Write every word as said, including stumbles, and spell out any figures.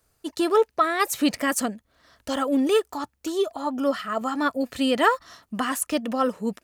उनी केवल पाँच फिटका छन् तर उनले कति अग्लो हावामा उफ्रिएर बास्केटबल हुप